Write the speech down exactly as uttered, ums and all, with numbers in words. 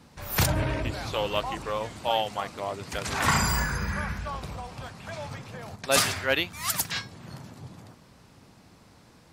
He's so lucky, bro. Oh my god, this guy's Legend ready?